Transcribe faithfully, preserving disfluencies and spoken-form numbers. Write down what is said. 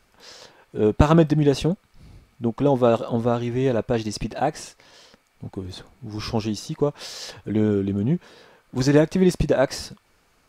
Euh, paramètres d'émulation. Donc là on va, on va arriver à la page des speed axes. Donc euh, vous changez ici quoi, le, les menus. Vous allez activer les speed axes.